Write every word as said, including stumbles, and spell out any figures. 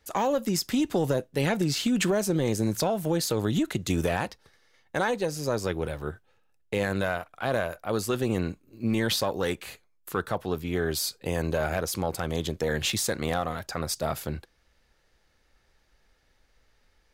all of these people that they have these huge resumes and it's all voiceover. You could do that. And I just, I was like, whatever. And uh, I had a, I was living in near Salt Lake for a couple of years, and I uh, had a small time agent there, and she sent me out on a ton of stuff. And